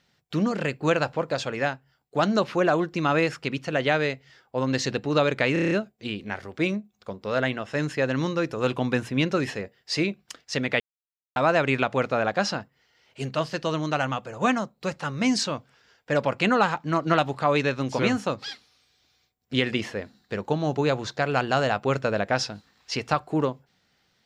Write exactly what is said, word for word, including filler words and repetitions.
¿Tú no recuerdas por casualidad cuándo fue la última vez que viste la llave o donde se te pudo haber caído? Y Narrupin, con toda la inocencia del mundo y todo el convencimiento, dice, sí, se me cayó, acaba de abrir la puerta de la casa. Y entonces todo el mundo alarmado, pero bueno, tú estás menso, ¿pero por qué no la, no, no la has buscado ahí desde un comienzo? Sí. Y él dice, pero ¿cómo voy a buscarla al lado de la puerta de la casa si está oscuro